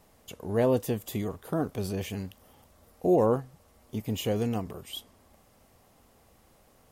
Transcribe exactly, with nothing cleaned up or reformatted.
relative to your current position, or you can show the numbers.